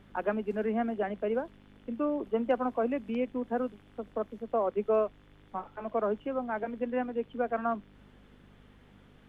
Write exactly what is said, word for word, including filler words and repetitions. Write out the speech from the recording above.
आगामी दिन में आम जापर किंतु जमती आप कहले बीए टू ठारू प्रतिशत अधिक संख्याक रही आगामी दिन में आम देखा कारण